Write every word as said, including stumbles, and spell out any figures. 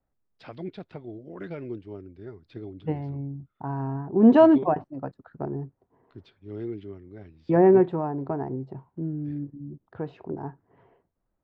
자동차 타고 오래 가는 건 좋아하는데요. 제가 운전해서. 네. 아, 운전을 그리고 좋아하시는 거죠, 그거는. 그렇죠. 여행을 좋아하는 건 아니죠. 여행을 좋아하는 건 아니죠. 네. 음, 그러시구나.